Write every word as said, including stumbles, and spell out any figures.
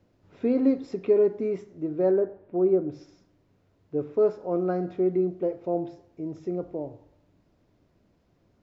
Phillip Securities developed Poems, the first online trading platforms in Singapore.